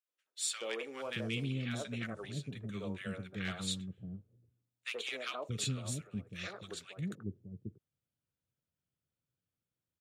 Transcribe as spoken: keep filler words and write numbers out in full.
So anyone that maybe hasn't had a reason to go there in the past, they can't help themselves. They're like, that looks like a